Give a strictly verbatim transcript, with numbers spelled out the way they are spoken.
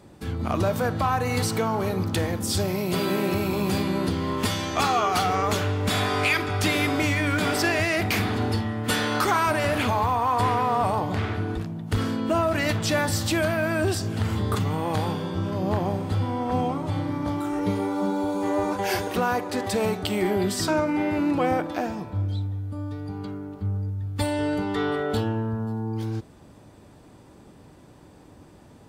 While everybody's going dancing. Oh, empty music, crowded hall, loaded gestures, crawl. I'd like to take you somewhere else.